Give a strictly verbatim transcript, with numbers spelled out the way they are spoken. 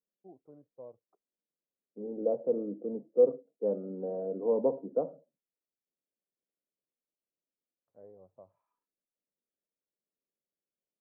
فوق توني ستارك. مين اللي قتل توني ستارك؟ كان اللي هو باكي صح؟ ايوه صح.